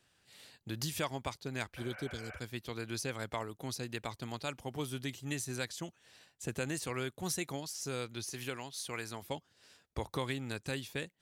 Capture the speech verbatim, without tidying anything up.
de différents partenaires pilotés par la préfecture des Deux-Sèvres et par le conseil départemental proposent de décliner ces actions cette année sur les conséquences de ces violences sur les enfants. Pour Corinne Taillefer,